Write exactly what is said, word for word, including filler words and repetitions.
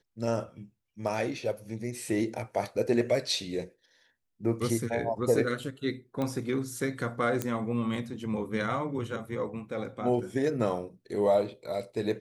Na, mas já vivenciei a parte da telepatia do que Você, a você tele- acha que conseguiu ser capaz em algum momento de mover algo ou já viu algum telepata? mover, não. Eu acho a telepatia